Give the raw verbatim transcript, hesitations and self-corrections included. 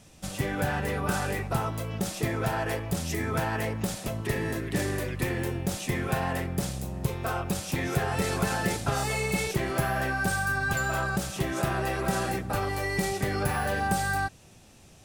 Shoo-a-dee-wa-dee-bum, shoo-a-dee, shoo-a-dee, do-do-do, shoo-a-dee, bum, shoo-a-dee-wa-dee-bum, shoo-a-dee, bum, shoo-a-dee-wa-dee-bum, shoo-a-dee.